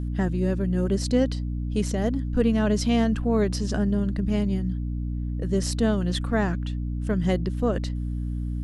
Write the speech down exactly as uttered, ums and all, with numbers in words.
"Have you ever noticed it?" he said, putting out his hand towards his unknown companion. "This stone is cracked from head to foot."